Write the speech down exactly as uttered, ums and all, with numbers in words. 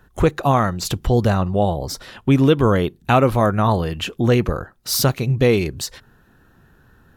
quick arms to pull down walls. We liberate, out of our knowledge, labor, sucking babes.